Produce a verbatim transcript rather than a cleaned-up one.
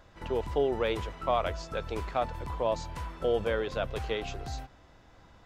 to a full range of products that can cut across all various applications.